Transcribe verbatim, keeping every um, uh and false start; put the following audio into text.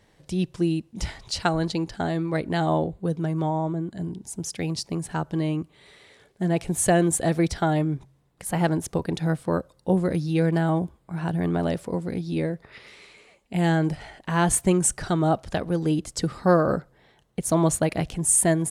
deeply challenging time right now with my mom and, and some strange things happening. And I can sense every time, because I haven't spoken to her for over a year now, or had her in my life for over a year. And as things come up that relate to her, it's almost like I can sense